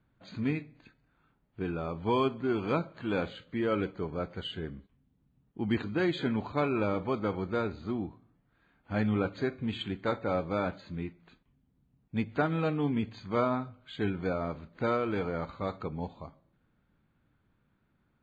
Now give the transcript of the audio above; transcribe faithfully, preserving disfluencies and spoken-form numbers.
עצמית, ולעבוד רק להשפיע לטובת השם. ובכדי שנוכל לעבוד עבודה זו, היינו לצאת משליטת אהבה עצמית, ניתן לנו מצווה של ואהבת לרעך כמוך.